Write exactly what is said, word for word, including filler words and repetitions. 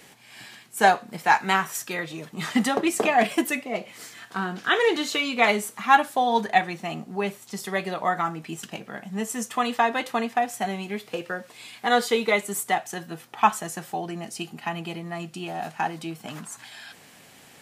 So if that math scared you, don't be scared. It's okay. Um, I'm going to just show you guys how to fold everything with just a regular origami piece of paper. And this is twenty-five by twenty-five centimeters paper. And I'll show you guys the steps of the process of folding it so you can kind of get an idea of how to do things.